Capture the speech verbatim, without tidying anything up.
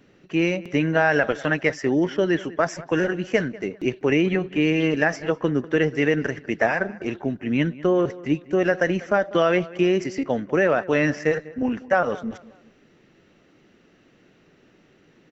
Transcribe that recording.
que tenga la persona que hace uso de su pase escolar vigente. Es por ello que las y los conductores deben respetar el cumplimiento estricto de la tarifa, toda vez que si se comprueba pueden ser multados.